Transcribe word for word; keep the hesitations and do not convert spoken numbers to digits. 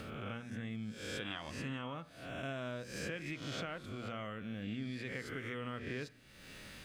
name Senyawa. Senyawa. Uh, Sergi Couchard, who's our you know, new music expert here on R P S.